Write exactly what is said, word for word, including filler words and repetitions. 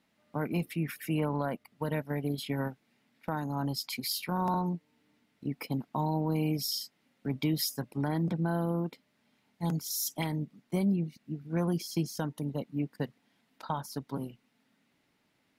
or if you feel like whatever it is you're trying on is too strong, you can always reduce the blend mode, and and then you you really see something that you could possibly